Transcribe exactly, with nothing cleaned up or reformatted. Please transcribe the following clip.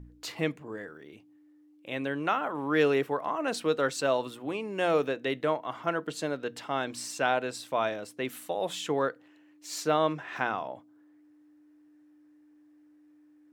temporary. And they're not really, if we're honest with ourselves, we know that they don't one hundred percent of the time satisfy us. They fall short somehow.